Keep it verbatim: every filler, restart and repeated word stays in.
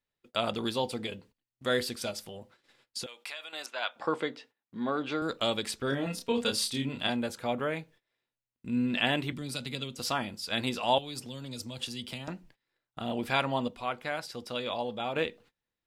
uh, the results are good. Very successful. So Kevin is that perfect merger of experience, both as student and as cadre. And he brings that together with the science. And he's always learning as much as he can. Uh, we've had him on the podcast. He'll tell you all about it.